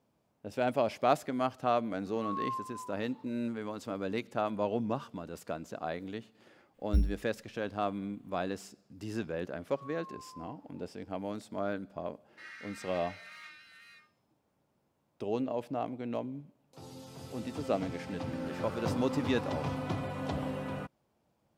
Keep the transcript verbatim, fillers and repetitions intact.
Dass wir einfach Spaß gemacht haben, mein Sohn und ich, das sitzt da hinten, wenn wir uns mal überlegt haben, warum machen wir das Ganze eigentlich? Und wir festgestellt haben, weil es diese Welt einfach wert ist. Ne? Und deswegen haben wir uns mal ein paar unserer Drohnenaufnahmen genommen und die zusammengeschnitten. Ich hoffe, das motiviert auch.